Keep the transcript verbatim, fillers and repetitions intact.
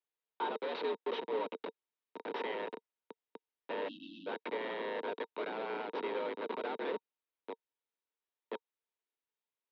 Ahora voy a hacer un curso muy bonito. Así es. Eh, la que la temporada ha sido inmejorable.